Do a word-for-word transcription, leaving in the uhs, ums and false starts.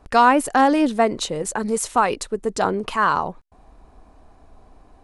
Guy's early adventures and his fight with the Dun Cow.